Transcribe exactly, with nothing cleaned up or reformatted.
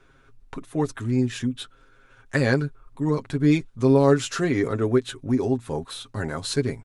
put forth green shoots, and grew up to be the large tree under which we old folks are now sitting.